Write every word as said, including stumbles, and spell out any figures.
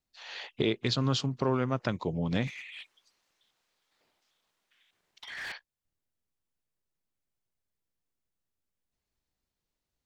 Eh, eso no es un problema tan común, ¿eh?